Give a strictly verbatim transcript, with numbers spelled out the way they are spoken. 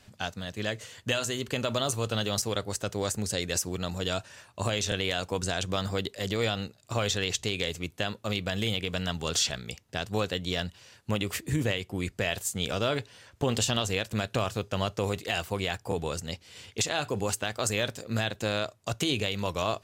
átmenetileg. De az egyébként abban az volt a nagyon szórakoztató, azt muszáj ide szúrnom, hogy a, a hajzselé elkobzásban, hogy egy olyan hajzselés tégelyt vittem, amiben lényegében nem volt semmi. Tehát volt egy ilyen mondjuk hüvelykúj percnyi adag, pontosan azért, mert tartottam attól, hogy el fogják kobozni. És elkobozták azért, mert a tégely maga